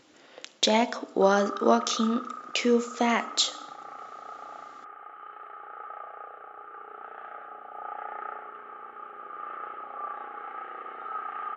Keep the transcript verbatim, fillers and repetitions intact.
Jack was walking too fast.